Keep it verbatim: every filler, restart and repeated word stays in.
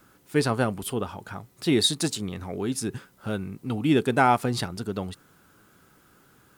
非常非常不错的好康。这也是这几年我一直很努力的跟大家分享这个东西。